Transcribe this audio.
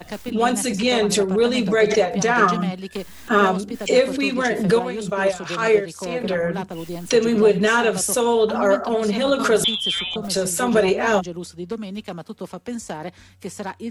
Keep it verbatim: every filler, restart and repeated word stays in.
once again, to really break that down, um, if we weren't going by a higher standard, then we would not have sold our own helichrysum to somebody else.